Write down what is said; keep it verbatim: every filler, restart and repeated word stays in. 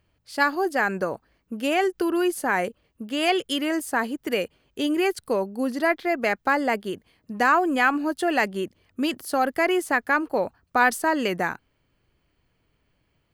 ᱥᱟᱦᱡᱟᱱ ᱫᱚ ᱜᱮᱞ ᱛᱩᱨᱩᱭ ᱥᱟᱭ ᱜᱮᱞ ᱤᱨᱟᱹᱞ ᱥᱟᱹᱦᱤᱛ ᱨᱮ ᱤᱝᱨᱮᱡᱽ ᱠᱚ ᱜᱩᱡᱽᱨᱟᱴ ᱨᱮ ᱵᱮᱯᱟᱨ ᱞᱟᱹᱜᱤᱫ ᱫᱟᱣ ᱧᱟᱢ ᱦᱚᱪᱚ ᱞᱟᱹᱜᱤᱫ ᱢᱤᱫ ᱥᱚᱨᱠᱟᱨᱤ ᱥᱟᱠᱟᱢ ᱠᱚ ᱯᱟᱨᱥᱟᱞ ᱞᱮᱫᱟ ᱾